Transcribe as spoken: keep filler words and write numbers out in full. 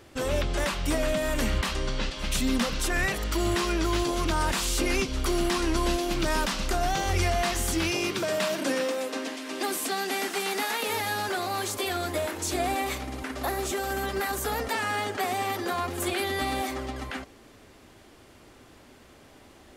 Repetir și mă cert cu luna și cu lumea că e zi mereu. Nu sunt de vină eu, nu știu de ce în jurul meu sunt albe nopțile.